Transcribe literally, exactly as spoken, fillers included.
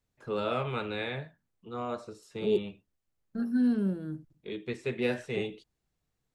Clama, né? Nossa, E, sim. uhum. Eu percebi assim